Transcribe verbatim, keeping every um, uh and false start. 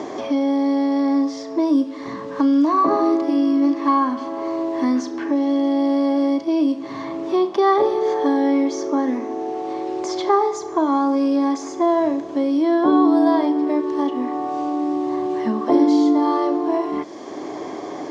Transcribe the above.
Kiss me, I'm not even half as pretty. You gave her your sweater, it's just polyester, but you like her better. I wish